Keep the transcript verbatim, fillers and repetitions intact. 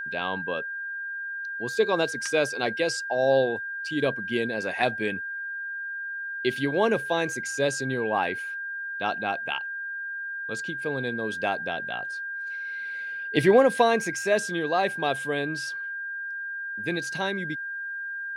down, but we'll stick on that success. And I guess I'll tee it up again as I have been. If you want to find success in your life, dot, dot, dot. Let's keep filling in those dot, dot, dots. If you want to find success in your life, my friends, then it's time you be